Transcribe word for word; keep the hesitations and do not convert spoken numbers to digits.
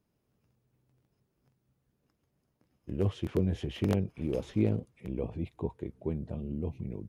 Los sifones se llenan y vacían en los discos que cuentan los minutos.